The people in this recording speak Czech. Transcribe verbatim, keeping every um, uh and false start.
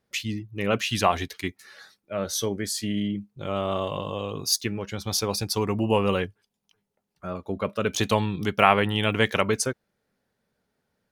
nejlepší, nejlepší zážitky uh, souvisí uh, s tím, o čem jsme se vlastně celou dobu bavili. Uh, koukám tady při tom vyprávění na dvě krabice.